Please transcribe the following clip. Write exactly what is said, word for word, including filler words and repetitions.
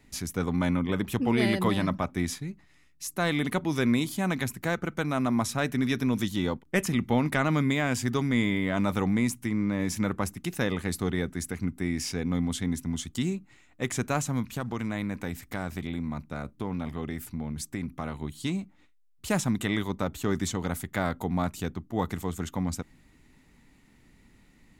δεδομένο, δηλαδή πιο πολύ ναι, υλικό ναι. για να πατήσει. Στα ελληνικά που δεν είχε, αναγκαστικά έπρεπε να αναμασάει την ίδια την οδηγία. Έτσι λοιπόν, κάναμε μια σύντομη αναδρομή στην συναρπαστική, θα έλεγα, ιστορία της τεχνητής νοημοσύνης στη μουσική. Εξετάσαμε ποια μπορεί να είναι τα ηθικά διλήμματα των αλγορίθμων στην παραγωγή. Πιάσαμε και λίγο τα πιο ειδησιογραφικά κομμάτια του πού ακριβώς βρισκόμαστε.